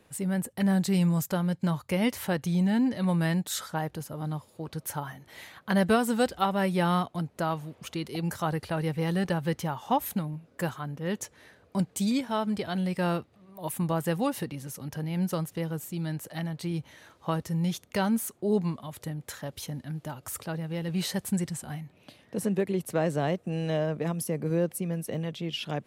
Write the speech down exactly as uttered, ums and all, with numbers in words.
Siemens Energy muss damit noch Geld verdienen. Im Moment schreibt es aber noch rote Zahlen. An der Börse wird aber ja, und da steht eben gerade Claudia Wehrle, da wird ja Hoffnung gehandelt. Und die haben die Anleger offenbar sehr wohl für dieses Unternehmen. Sonst wäre Siemens Energy heute nicht ganz oben auf dem Treppchen im DAX. Claudia Wehrle, wie schätzen Sie das ein? Das sind wirklich zwei Seiten. Wir haben es ja gehört, Siemens Energy schreibt